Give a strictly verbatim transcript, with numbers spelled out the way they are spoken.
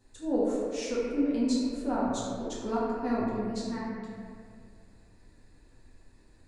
The dwarf shook them into the flask which Gluck held in his hand.